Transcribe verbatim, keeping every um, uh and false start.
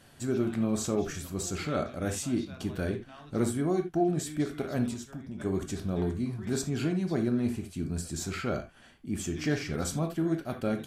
разведывательного сообщества США, Россия и Китай развивают полный спектр антиспутниковых технологий для снижения военной эффективности США и все чаще рассматривают атаки